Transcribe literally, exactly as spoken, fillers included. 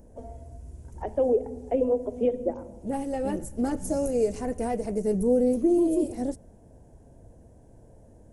اسوي اي موقف يرجع. لا لا ما ما تسوي الحركه هذه حقت البوري بي عرفت